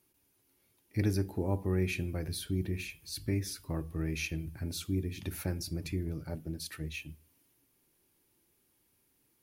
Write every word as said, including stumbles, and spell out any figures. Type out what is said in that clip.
It is a cooperation by the Swedish Space Corporation and Swedish Defence Materiel Administration.